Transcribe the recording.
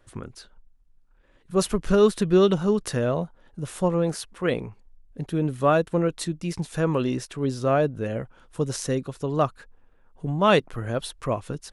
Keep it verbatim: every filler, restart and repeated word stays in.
It was proposed to build a hotel the following spring and to invite one or two decent families to reside there for the sake of the luck, who might perhaps profit